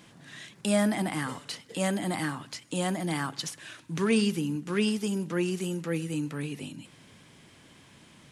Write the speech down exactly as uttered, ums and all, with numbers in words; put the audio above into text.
In and out, in and out, in and out. Just breathing, breathing, breathing, breathing, breathing.